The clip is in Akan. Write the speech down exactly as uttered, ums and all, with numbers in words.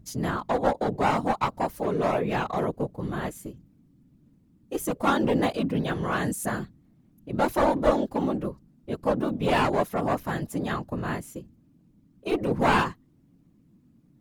gyina ɔwɔ ogwa ho akɔfo lɔre a ɔrekɔ Kumasi. Isi kwando na edunyamransa ibafa wo benkum do ikodo bia wofra ho fante nyankomase. Idu hɔ a